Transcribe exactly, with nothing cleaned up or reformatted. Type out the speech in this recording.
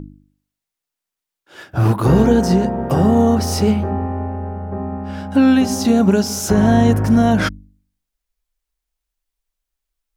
В городе осень листья бросает к нашему